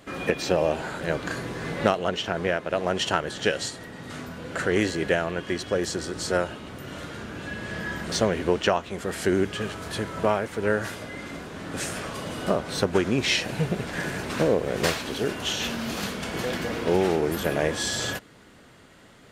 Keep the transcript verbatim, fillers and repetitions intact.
It's uh, you know, not lunchtime yet, but at lunchtime it's just crazy down at these places. It's uh, so many people jockeying for food to, to buy for their oh, Subway niche. Oh, nice desserts. Oh, these are nice.